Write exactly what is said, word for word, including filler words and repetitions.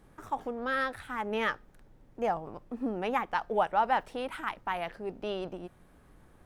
ขอบคุณมากค่ะเนี่ยเดี๋ยวไม่อยากจะอวดว่าแบบที่ถ่ายไปอะคือดีดี